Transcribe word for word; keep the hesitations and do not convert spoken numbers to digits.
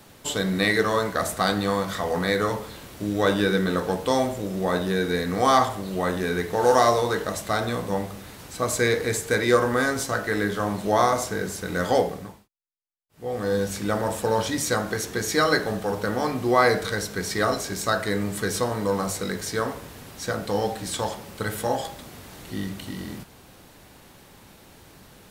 En negro, en castaño, en jabonero, Vous de melocotón, vous de noir, vous de colorado, de castaño. Donc ça c'est extérieurement, ça que les gens voient, c'est les robes. Non? Bon, et si la morphologie c'est un peu spécial, le comportement doit être spécial. C'est ça que nous faisons dans la sélection. C'est un taureau qui sort très fort, qui, qui